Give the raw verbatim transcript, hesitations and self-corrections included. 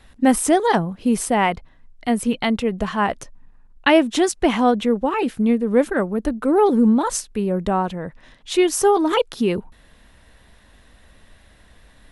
"Masilo," he said, as he entered the hut, "I have just beheld your wife near the river with a girl who must be your daughter. She is so like you."